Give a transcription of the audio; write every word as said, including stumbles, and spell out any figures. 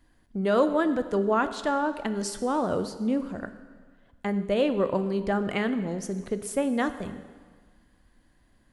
No one but the watchdog and the swallows knew her, and they were only dumb animals and could say nothing.